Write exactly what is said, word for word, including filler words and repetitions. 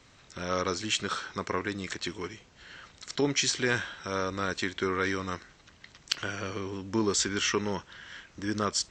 различных направлений и категорий. В том числе на территории района было совершено двенадцать